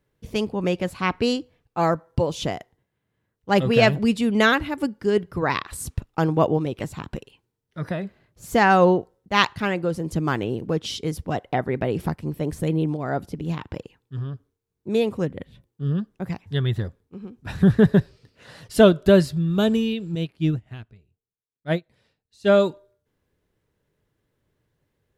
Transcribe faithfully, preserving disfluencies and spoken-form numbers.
think will make us happy are bullshit. Like okay. we have, we do not have a good grasp on what will make us happy. Okay. So that kind of goes into money, which is what everybody fucking thinks they need more of to be happy. Mm-hmm. Me included. Mm-hmm. Okay. Yeah, me too. Mm-hmm. So does money make you happy? Right? So